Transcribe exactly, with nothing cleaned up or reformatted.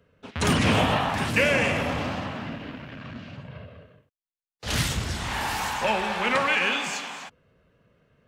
Game! The winner is...